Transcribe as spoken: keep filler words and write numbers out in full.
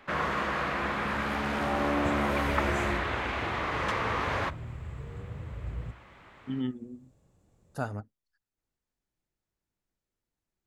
مم. فاهمك.